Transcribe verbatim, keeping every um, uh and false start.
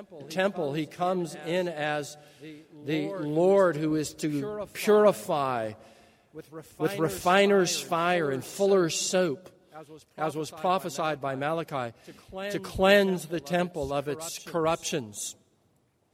temple, he comes in as the Lord who is to purify with refiner's fire and fuller's soap, as was prophesied by Malachi, to cleanse the temple of its corruptions.